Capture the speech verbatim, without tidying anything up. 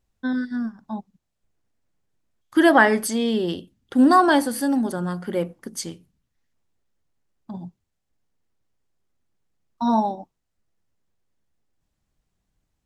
아, 어. 그랩 알지? 동남아에서 쓰는 거잖아, 그랩. 그치? 어. 어.